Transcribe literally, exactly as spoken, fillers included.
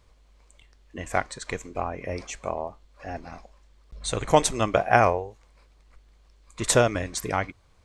and in fact it's given by h bar m l. So the quantum number L determines the